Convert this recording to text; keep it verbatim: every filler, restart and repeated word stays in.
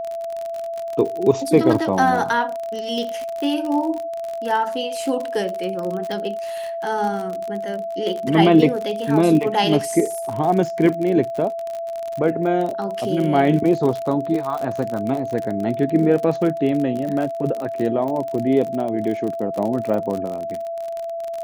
तो उस अच्छा, पे तो करता मतलब अ, हूँ मैं। आप लिखते हो या फिर शूट करते हो? मतलब एक अ, मतलब एक मैं मैं राइटिंग लिख होता है कि हाँ मैं उसको लिख मैं डायलॉग्स। स्क्रि- हाँ मैं स्क्रिप्ट नहीं लिखता, बट मैं ओके। अपने माइंड में ही सोचता हूँ कि हाँ ऐसा करना है, ऐसा करना है, क्योंकि मेरे पास कोई टीम नहीं है, मैं खुद अकेला हूँ और खुद ही अपना वीडियो शूट करता हूँ ट्राइपॉड लगा के।